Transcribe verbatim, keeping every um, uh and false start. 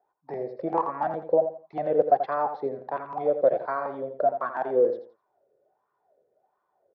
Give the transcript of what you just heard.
de estilo románico, tiene la fachada occidental muy aparejada y un campanario de estos.